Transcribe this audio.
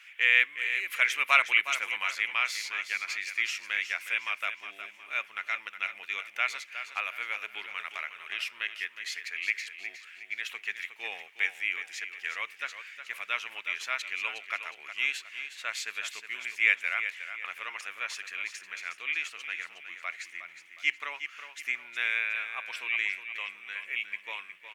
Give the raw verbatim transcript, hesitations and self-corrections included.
Ε, ευχαριστούμε πάρα πολύ που είστε εδώ μαζί μας για να συζητήσουμε για θέματα που έχουν να κάνουν με την αρμοδιότητά σας, αλλά βέβαια δεν μπορούμε να παραγνωρίσουμε και τις εξελίξεις που είναι στο κεντρικό πεδίο της επικαιρότητας και φαντάζομαι ότι εσάς και λόγω καταγωγής σας ευαισθητοποιούν ιδιαίτερα. Αναφερόμαστε βέβαια στις εξελίξεις στη Μέση Ανατολή, στο συναγερμό που υπάρχει στην Κύπρο, στην ε, αποστολή των ελληνικών